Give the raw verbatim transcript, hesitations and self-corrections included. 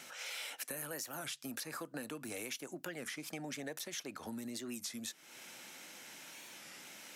V téhle zvláštní přechodné době ještě úplně všichni muži nepřešli k hominizujícím